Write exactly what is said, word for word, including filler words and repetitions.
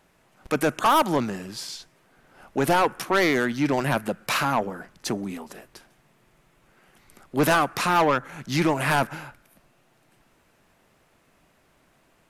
But the problem is, without prayer, you don't have the power to wield it. Without power, you don't have